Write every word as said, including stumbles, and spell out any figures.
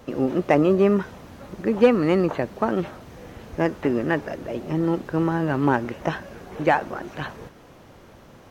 Un tanya jem, cứ jem này sạc quăng, cái từ nó tại đấy nó cứ mà gà mà cái ta, dạ bọn ta.